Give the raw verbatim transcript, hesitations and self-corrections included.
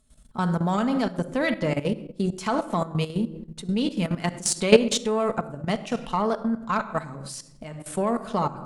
On the morning of the third day, he telephoned me to meet him at the stage door of the Metropolitan Opera House at four o'clock.